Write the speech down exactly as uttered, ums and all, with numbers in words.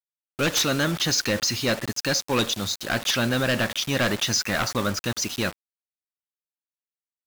Byl členem České psychiatrické společnosti a členem redakční rady České a slovenské psychiatrie.